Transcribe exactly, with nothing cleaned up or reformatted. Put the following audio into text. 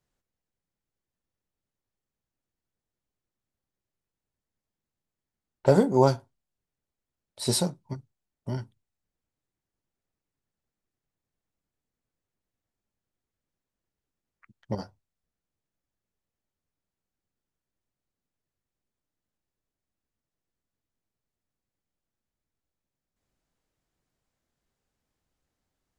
T'as vu? Ouais, c'est ça. Ouais. Ouais. Ouais.